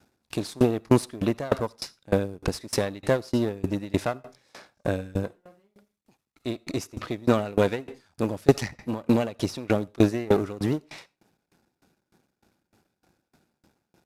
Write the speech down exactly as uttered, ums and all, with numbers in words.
quelles sont les réponses que l'État apporte, euh, parce que c'est à l'État aussi euh, d'aider les femmes. Euh, et, et c'était prévu dans la loi Veil. Donc en fait, moi, moi la question que j'ai envie de poser aujourd'hui,